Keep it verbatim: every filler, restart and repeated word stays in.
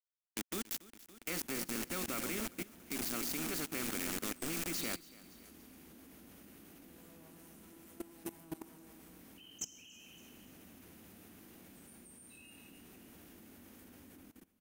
és des del deu d'abril fins al cinc de setembre de dos mil disset.